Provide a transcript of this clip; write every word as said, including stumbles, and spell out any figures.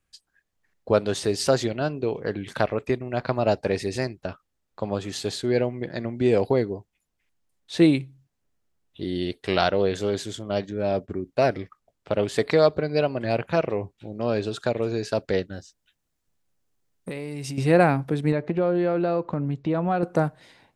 Cuando esté estacionando, el carro tiene una cámara trescientos sesenta, como si usted estuviera un vi- en un videojuego. Sí, Y claro, eso, eso es una ayuda brutal. Para usted que va a aprender a manejar carro, uno de esos carros es apenas. eh, sí será. Pues mira que yo había hablado con mi tía Marta